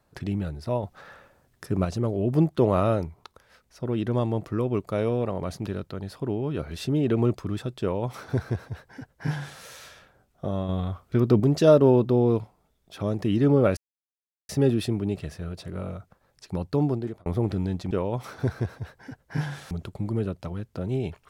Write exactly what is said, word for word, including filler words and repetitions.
드리면서 그 마지막 오 분 동안 서로 이름 한번 불러볼까요? 라고 말씀드렸더니 서로 열심히 이름을 부르셨죠. 어, 그리고 또 문자로도 저한테 이름을 말씀해 주신 분이 계세요. 제가 지금 어떤 분들이 방송 듣는지요. 또 궁금해졌다고 했더니